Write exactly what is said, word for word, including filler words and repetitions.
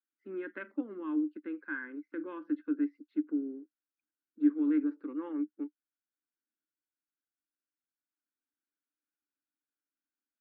Sim, e até como algo que tem carne. Você gosta de fazer esse tipo de rolê gastronômico?